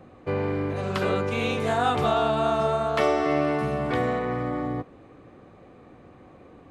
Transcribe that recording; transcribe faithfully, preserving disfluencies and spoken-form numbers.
and looking above.